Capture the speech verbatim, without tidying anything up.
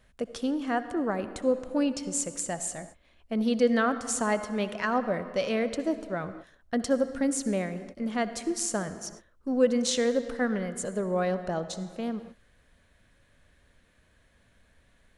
The king had the right to appoint his successor, and he did not decide to make Albert the heir to the throne until the prince married and had two sons who would ensure the permanence of the royal Belgian family.